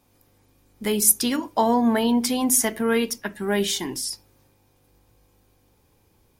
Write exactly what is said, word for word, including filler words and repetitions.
They still all maintain separate operations.